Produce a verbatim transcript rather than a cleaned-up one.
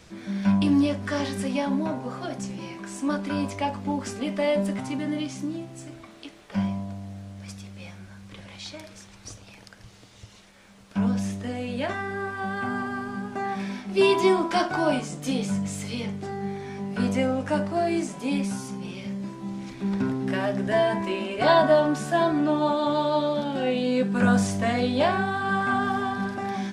И мне кажется, я мог бы хоть век смотреть, как пух слетается к тебе на ресницы и тает, постепенно превращаясь в снег. Просто я видел, какой здесь свет, видел, какой здесь свет, когда ты рядом со мной. Просто я